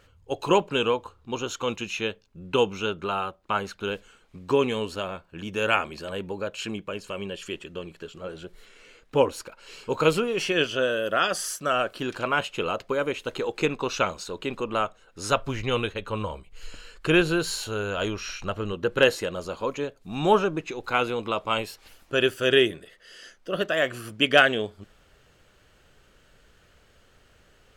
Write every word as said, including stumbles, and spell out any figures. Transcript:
okropny rok może skończyć się dobrze dla państw, które gonią za liderami, za najbogatszymi państwami na świecie. Do nich też należy Polska. Okazuje się, że raz na kilkanaście lat pojawia się takie okienko szansy, okienko dla zapóźnionych ekonomii. Kryzys, a już na pewno depresja na Zachodzie, może być okazją dla państw peryferyjnych. Trochę tak jak w bieganiu